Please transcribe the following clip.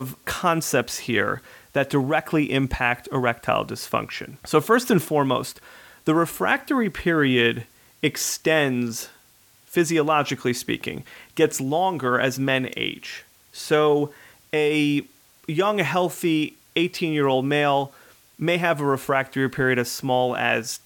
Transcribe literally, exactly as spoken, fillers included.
concepts here that directly impact erectile dysfunction. So first and foremost, the refractory period extends, physiologically speaking, gets longer as men age. So a young, healthy eighteen-year-old male may have a refractory period as small as